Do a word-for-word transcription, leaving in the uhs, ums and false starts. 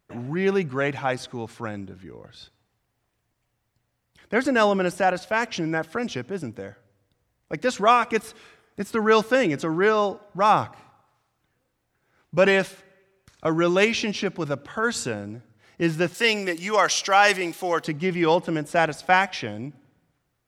really great high school friend of yours. There's an element of satisfaction in that friendship, isn't there? Like this rock, it's, it's the real thing. It's a real rock. But if a relationship with a person is the thing that you are striving for to give you ultimate satisfaction,